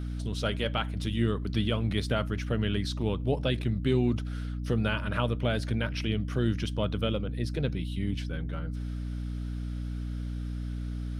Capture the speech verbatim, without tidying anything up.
say get back into Europe with the youngest average Premier League squad, what they can build from that and how the players can naturally improve just by development is going to be huge for them going